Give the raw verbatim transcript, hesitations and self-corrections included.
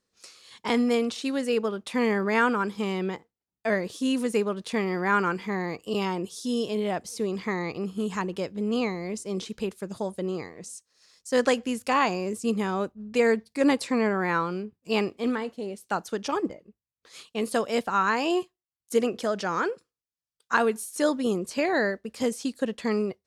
And then she was able to turn it around on him, or he was able to turn it around on her, and he ended up suing her, and he had to get veneers, and she paid for the whole veneers. So, like, these guys, you know, they're going to turn it around. And in my case, that's what John did. And so if I didn't kill John, I would still be in terror because he could have turned